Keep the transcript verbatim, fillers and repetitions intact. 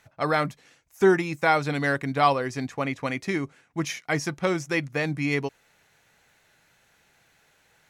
around thirty thousand American dollars in twenty twenty-two, which I suppose they'd then be able